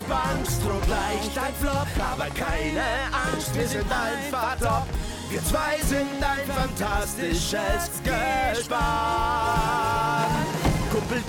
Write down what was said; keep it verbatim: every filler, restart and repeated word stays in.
Bankstro gleicht ein Flop, aber keine Angst, wir sind einfach top. Wir zwei sind ein fantastisches Gespann. Kumpel